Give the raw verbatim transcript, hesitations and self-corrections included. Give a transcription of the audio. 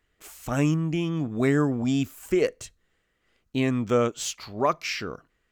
finding where we fit in the structure